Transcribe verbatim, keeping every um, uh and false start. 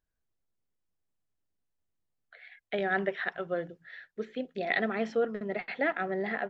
ايوه عندك حق برضه. بصي يعني انا معايا صور من رحله عملناها